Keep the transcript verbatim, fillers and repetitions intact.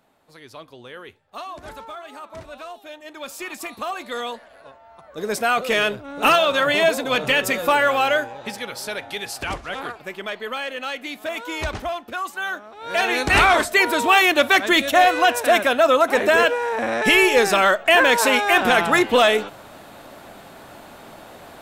Looks like his Uncle Larry. Oh, there's a barley hop over the dolphin into a Sea to Saint Pauli girl. Look at this now, Ken. Oh, there he is into a dancing firewater. He's gonna set a Guinness Stout record. I think you might be right. An I D fakie, a prone Pilsner. And he never steams his way into victory, Ken. Let's take another look at that. He is our M X C Impact Replay.